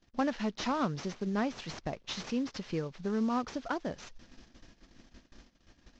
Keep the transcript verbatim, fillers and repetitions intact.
One of her charms is the nice respect she seems to feel for the remarks of others.